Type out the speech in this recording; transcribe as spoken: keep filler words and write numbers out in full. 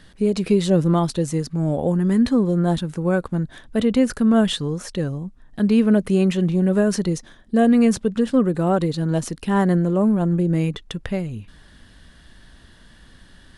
The education of the masters is more ornamental than that of the workman, but it is commercial still, and even at the ancient universities, learning is but little regarded unless it can in the long run be made to pay.